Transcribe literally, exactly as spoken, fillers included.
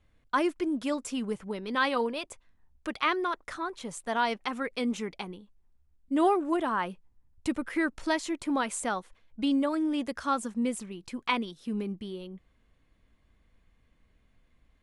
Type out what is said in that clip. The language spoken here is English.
I have been guilty with women, I own it, but am not conscious that I have ever injured any. Nor would I, to procure pleasure to myself, be knowingly the cause of misery to any human being.